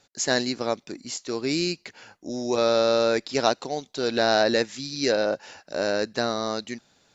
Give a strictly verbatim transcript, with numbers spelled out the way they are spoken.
C'est un livre un peu historique ou euh, qui raconte la, la vie euh, euh, d'un, d'une